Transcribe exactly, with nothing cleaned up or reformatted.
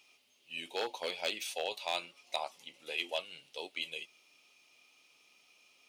如果佢喺火炭達業里搵唔到便利